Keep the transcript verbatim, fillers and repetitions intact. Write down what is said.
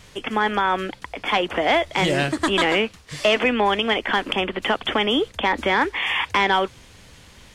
my mum tape it and, yeah. you know, every morning when it came to the top twenty countdown, and I would